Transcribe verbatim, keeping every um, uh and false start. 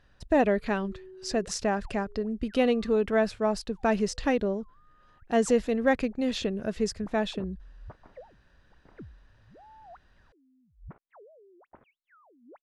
"It's better, Count," said the staff captain, beginning to address Rostov by his title, as if in recognition of his confession.